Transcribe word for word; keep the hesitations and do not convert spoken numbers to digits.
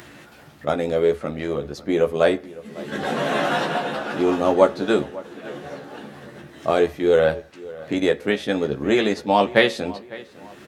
running away from you at the speed of light, you'll know what to do. Or if you're a pediatrician with a really small patient,